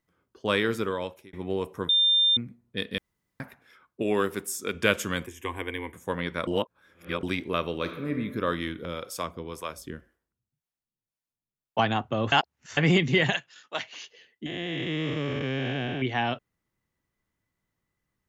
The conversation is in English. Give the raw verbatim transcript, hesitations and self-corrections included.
players that are all capable of providing in back, or if it's a detriment that you don't have anyone performing at that elite level, like maybe you could argue uh, Sako was last year. Why not both? I mean, yeah, like yeah, we have